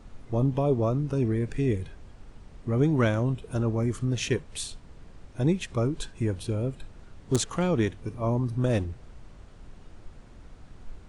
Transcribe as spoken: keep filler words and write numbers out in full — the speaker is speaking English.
One by one they reappeared, rowing round and away from the ships, and each boat, he observed, was crowded with armed men.